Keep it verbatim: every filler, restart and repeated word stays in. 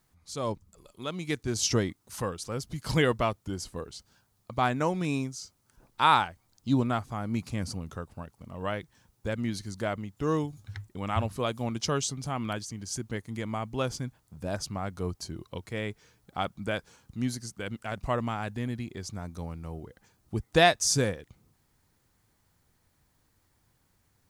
So let me get this straight first. Let's be clear about this first. By no means, I, you will not find me canceling Kirk Franklin, all right? That music has got me through. When I don't feel like going to church sometime and I just need to sit back and get my blessing, that's my go-to, okay? I, that music is that I, part of my identity. It's not going nowhere. With that said,